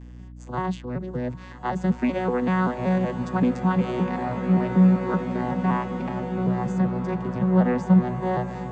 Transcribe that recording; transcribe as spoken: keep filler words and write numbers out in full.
slash where we live. As of Frida, we're now in twenty twenty, and we look back at the last several decades and what are some of the